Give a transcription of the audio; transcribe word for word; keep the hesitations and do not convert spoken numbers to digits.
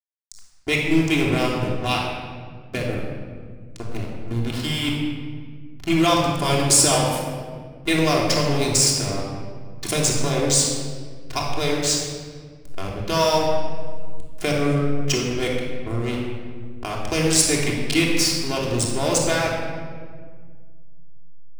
make moving around the lot better. Okay. Maybe he he would often find himself in a lot of trouble against uh, defensive players, top players, uh, Nadal, Federer, Djokovic, Murray, uh, players that could get a lot of those balls back.